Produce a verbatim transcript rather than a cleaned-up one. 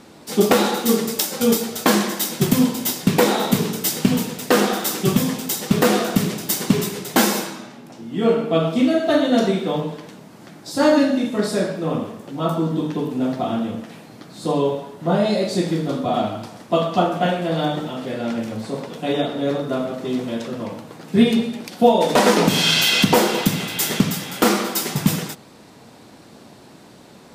Yun, pag kinanta nyo na dito, seventy percent nun, matutugtog ng paa nyo. So, may execute ng paa. Pagpantay na lang ang kailangan nyo. So, kaya meron dapat kayong metronome. three, four.